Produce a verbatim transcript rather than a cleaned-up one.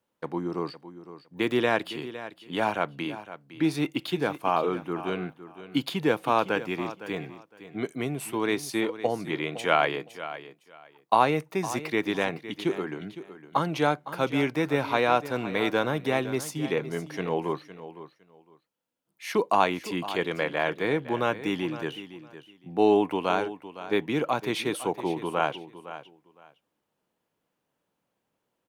buyurur. Dediler ki, Ya Rabbi, bizi iki defa öldürdün, iki defa da dirilttin. Mü'min Suresi on birinci ayet. Ayette zikredilen iki ölüm, ancak kabirde de hayatın meydana gelmesiyle mümkün olur. Şu ayet-i kerimelerde buna delildir. Boğuldular ve bir ateşe sokuldular.